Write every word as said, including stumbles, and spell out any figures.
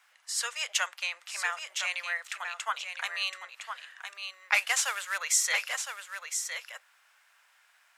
Soviet Jump Game came Soviet out in January of twenty twenty. January I mean, twenty twenty. I mean, I guess I was really sick. I guess I was really sick. At